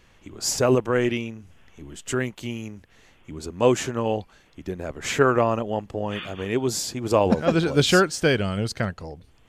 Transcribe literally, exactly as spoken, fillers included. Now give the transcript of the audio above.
He was celebrating. He was drinking. He was emotional. He didn't have a shirt on at one point. I mean, it was he was all over no, the, the place. The shirt stayed on. It was kind of cold.